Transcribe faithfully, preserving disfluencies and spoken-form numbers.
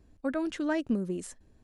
Or don't you like movies?